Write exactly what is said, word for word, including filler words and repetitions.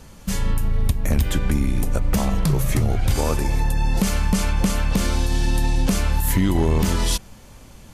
and to be a part of your body. Few words